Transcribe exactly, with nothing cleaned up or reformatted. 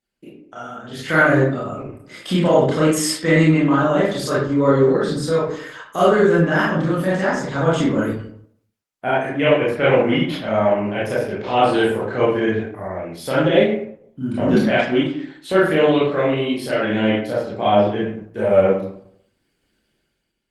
Uh, just trying to uh, keep all the plates spinning in my life, just like you are yours. And so, other than that, I'm doing fantastic. How about you, buddy? Uh, you know, it's been a week. Um, I tested positive for COVID on Sunday mm-hmm. of this past week. Started feeling a little crummy Saturday night, tested positive. Uh,